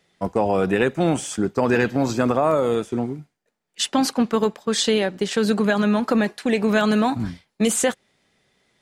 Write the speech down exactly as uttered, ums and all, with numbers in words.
Encore des réponses. Le temps des réponses viendra, euh, selon vous ? Je pense qu'on peut reprocher des choses au gouvernement, comme à tous les gouvernements, mmh. mais certes,